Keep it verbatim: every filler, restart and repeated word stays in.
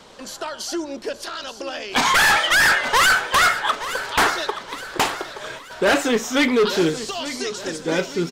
and start shooting katana blades. That's his signature. That's his